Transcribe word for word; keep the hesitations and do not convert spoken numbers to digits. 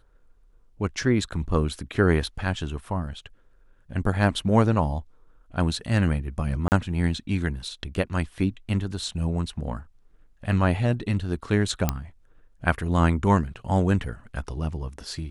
What trees composed the curious patches of forest, and perhaps more than all, I was animated by a mountaineer's eagerness to get my feet into the snow once more, and my head into the clear sky, after lying dormant all winter at the level of the sea.